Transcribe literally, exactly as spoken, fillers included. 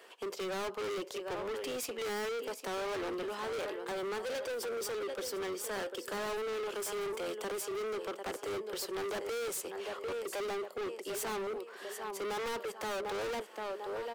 entregado por el equipo multidisciplinario que ha estado evaluando los Javier. Además de la atención de salud personalizada que cada uno de los residentes está recibiendo por parte del personal de A P S, Hospital Dancut y SAMU, Senama ha prestado todo el